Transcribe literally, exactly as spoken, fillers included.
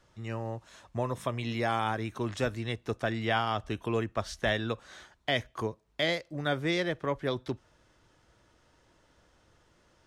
monofamiliari col giardinetto tagliato, i colori pastello. Ecco, è una vera e propria utopia.